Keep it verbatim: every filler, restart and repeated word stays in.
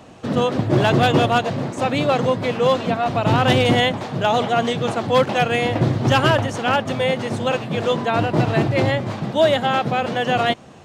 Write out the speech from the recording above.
तो लगभग लगभग सभी वर्गों के लोग यहाँ पर आ रहे हैं, राहुल गांधी को सपोर्ट कर रहे हैं। जहाँ जिस राज्य में जिस वर्ग के लोग ज़्यादातर रहते हैं वो यहाँ पर नजर आए।